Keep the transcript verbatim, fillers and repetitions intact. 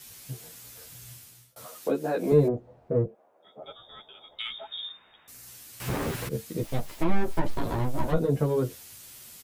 What that means is if, if you stand for something, I'm not in trouble with